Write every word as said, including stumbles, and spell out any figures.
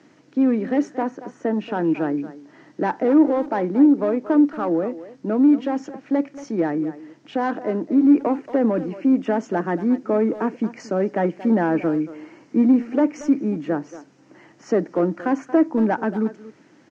kiuj restas senŝanĝaj. La eŭropaj lingvoj kontraŭe nomiĝas flekciaj, ĉar en ili ofte modifiĝas la radikoj, afiksoj kaj finaĵoj. Ili fleksiiĝas. Sed kontraste kun la aglut